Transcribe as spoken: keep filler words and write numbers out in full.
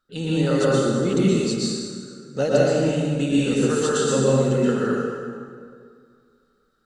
emails with greetings. Let me be the first to look at your